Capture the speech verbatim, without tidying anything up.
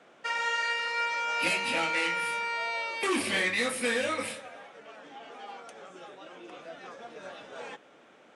Benjamin, defend yourself.